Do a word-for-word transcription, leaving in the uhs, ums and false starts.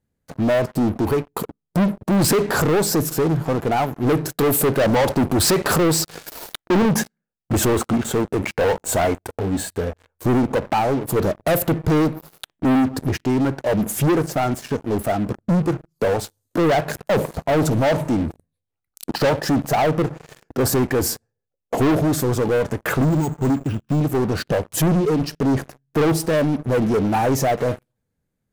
Martin Busekros, jetzt gesehen, ich habe genau nicht getroffen, der Martin Busekros. Und wieso es gleich so entstehen, sagt uns der Florin Capell von der F D P. Und wir stimmen am vierundzwanzigsten November über das Projekt ab. Also Martin, die Stadt schreibt selber, das ist ein Hochhaus, das sogar den klimapolitischen Zielen der Stadt Zürich entspricht. Trotzdem, wenn die Nein sagen,